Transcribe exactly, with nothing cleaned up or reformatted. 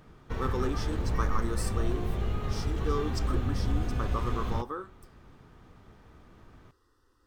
Revelations by Audio Slave, She Builds Quick Machines by Velvet Revolver,